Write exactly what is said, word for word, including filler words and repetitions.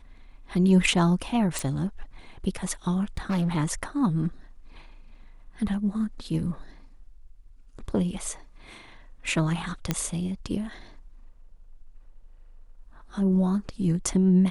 and you shall care, Philip, because our time has come, and I want you. Please, shall I have to say it, dear? I want you to